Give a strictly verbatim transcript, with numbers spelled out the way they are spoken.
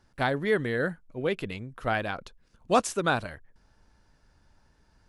Guy Rearmere, awakening, cried out, "What's the matter?"